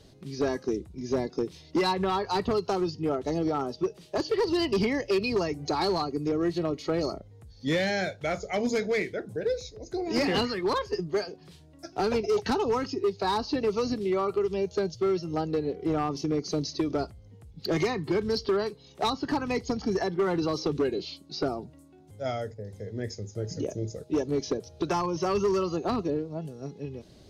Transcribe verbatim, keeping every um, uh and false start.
Exactly, exactly. Yeah, no, I, I totally thought it was New York, I'm gonna be honest. But that's because we didn't hear any, like, dialogue in the original trailer. Yeah, that's. I was like, wait, they're British? What's going on Yeah, here? I was like, what? I mean, it kind of works in fashion. If it was in New York, it would have made sense. If it was in London, it, you know, obviously makes sense too. But, again, good misdirect. It also kind of makes sense because Edgar Wright is also British, so... Ah, okay, okay. Makes sense, makes sense. Yeah, makes sense. Yeah, makes sense. But that was, that was a little like, oh, okay, I know that.